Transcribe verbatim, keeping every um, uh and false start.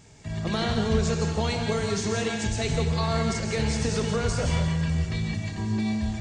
A man who is at the point where he is ready to take up arms against his oppressor.